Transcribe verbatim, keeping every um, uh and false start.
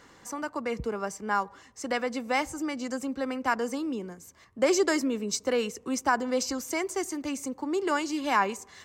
A ação da cobertura vacinal se deve a diversas medidas implementadas em Minas. Desde dois mil e vinte e três, o Estado investiu cento e sessenta e cinco milhões de reais